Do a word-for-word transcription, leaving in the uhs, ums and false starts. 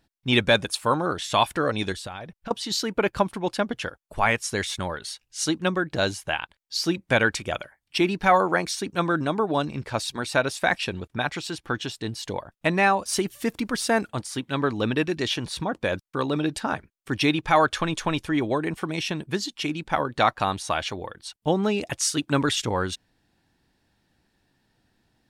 Need a bed that's firmer or softer on either side? Helps you sleep at a comfortable temperature. Quiets their snores. Sleep Number does that. Sleep better together. J D Power ranks Sleep Number number one in customer satisfaction with mattresses purchased in-store. And now, save fifty percent on Sleep Number limited edition smart beds for a limited time. For J D Power twenty twenty-three award information, visit j d power dot com slash awards. Only at Sleep Number stores.